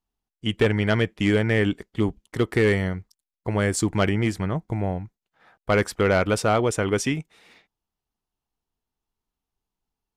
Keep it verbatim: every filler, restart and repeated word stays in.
y termina metido en el club, creo que de, como de submarinismo, ¿no? Como para explorar las aguas, algo así.